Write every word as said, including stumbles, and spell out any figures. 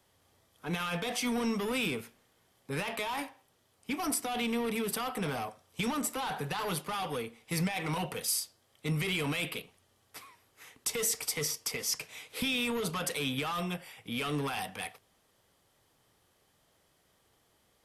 Now, I bet you wouldn't believe that that guy, he once thought he knew what he was talking about. He once thought that that was probably his magnum opus in video making. Tisk, tisk, tisk. He was but a young, young lad back then.